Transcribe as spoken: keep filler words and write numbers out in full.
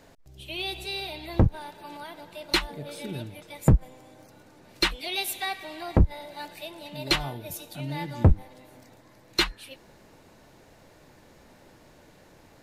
Excellent. Ne laisse pas ton odeur imprégner mes draps, et si tu m'abandonnes, je suis